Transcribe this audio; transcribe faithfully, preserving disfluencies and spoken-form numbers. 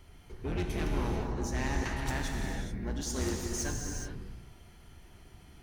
Unicameral Azad Kashmir Legislative Assembly.